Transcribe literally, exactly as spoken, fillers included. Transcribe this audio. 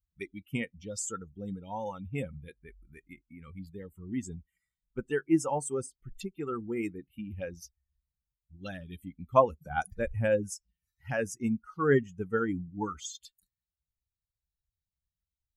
that we can't just sort of blame it all on him, that, that, that you know, he's there for a reason. But there is also a particular way that he has led, if you can call it that, that has has encouraged the very worst